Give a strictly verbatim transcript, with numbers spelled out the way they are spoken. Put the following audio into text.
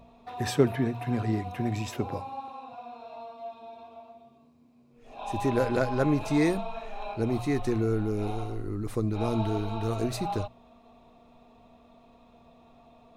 Et seul, tu, tu n'es rien, tu n'existes pas. C'était la, la, l'amitié, l'amitié était le, le, le fondement de, de la réussite.